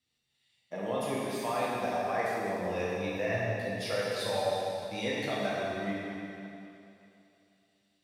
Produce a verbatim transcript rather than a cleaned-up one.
And once we've defined that why formula, we then can try to solve the income that we would re